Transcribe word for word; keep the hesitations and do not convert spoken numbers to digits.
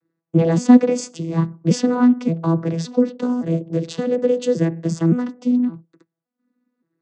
Nella sagrestia vi sono anche opere scultoree del celebre Giuseppe Sammartino.